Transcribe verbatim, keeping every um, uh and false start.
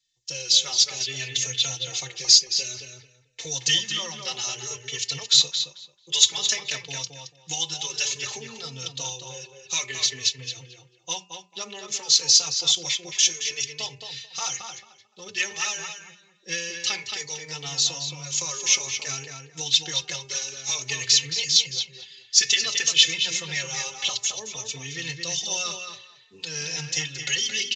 svenska regeringsföreträdare faktiskt pådrivlar om den här uppgiften också. Och då ska man tänka på att vad är då definitionen av högerextremism? Ja, lämnar de från sig Säpos årsbok tjugo nitton. Här, det är de här eh, tankegångarna som förorsakar våldsbejakande högerextremism. Se till att det försvinner från era plattformar, för vi vill inte ha en till Breivik